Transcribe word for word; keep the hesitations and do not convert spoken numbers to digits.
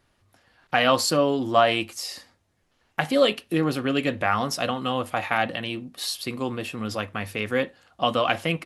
I also liked. I feel like there was a really good balance. I don't know if I had any single mission was like my favorite, although I think